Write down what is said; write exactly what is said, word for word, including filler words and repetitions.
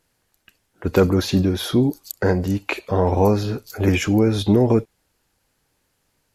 Le tableau ci-dessous indique en rose les joueuses non retenues.